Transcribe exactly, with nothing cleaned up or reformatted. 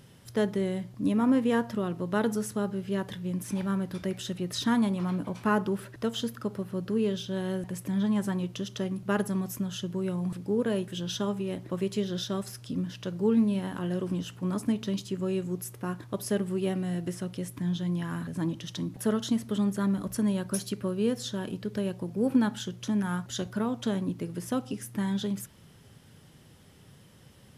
Wtedy nie mamy wiatru albo bardzo słaby wiatr, więc nie mamy tutaj przewietrzania, nie mamy opadów. To wszystko powoduje, że te stężenia zanieczyszczeń bardzo mocno szybują w górę i w Rzeszowie, w powiecie rzeszowskim szczególnie, ale również w północnej części województwa obserwujemy wysokie stężenia zanieczyszczeń. Corocznie sporządzamy oceny jakości powietrza i tutaj jako główna przyczyna przekroczeń i tych wysokich stężeń